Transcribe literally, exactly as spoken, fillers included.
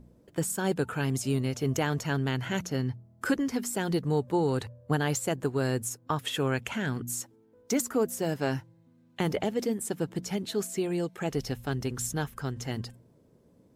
The cybercrimes unit in downtown Manhattan couldn't have sounded more bored when I said the words offshore accounts, Discord server, and evidence of a potential serial predator funding snuff content.